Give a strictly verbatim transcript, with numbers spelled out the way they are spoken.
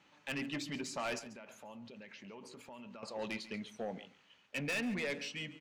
and it gives me the size in that font and actually loads the font and does all these things for me. And then we actually